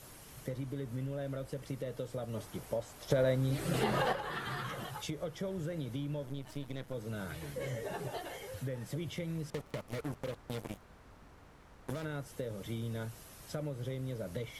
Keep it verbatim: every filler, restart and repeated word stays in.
kteří byli v minulém roce při této slavnosti postřeleni či očouzeni dýmovnicí k nepoznání. Den cvičení se však neúprosně blíží. dvanáctého října, samozřejmě za dešť